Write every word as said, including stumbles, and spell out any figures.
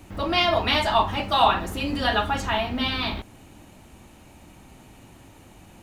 ก็แม่บอกแม่จะออกให้ก่อนสิ้นเดือนแล้วค่อยใช้ให้แม่